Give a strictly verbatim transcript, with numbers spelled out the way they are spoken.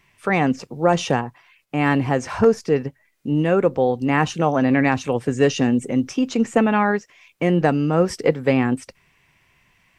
France, Russia, and has hosted notable national and international physicians in teaching seminars in the most advanced